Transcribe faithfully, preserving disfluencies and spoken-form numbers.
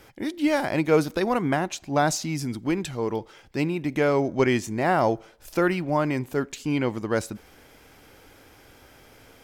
And he, yeah, and he goes, if they want to match last season's win total, they need to go what is now thirty-one and thirteen over the rest of